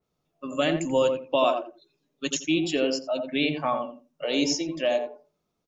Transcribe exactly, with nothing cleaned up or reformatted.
Wentworth Park, which features a greyhound racing track.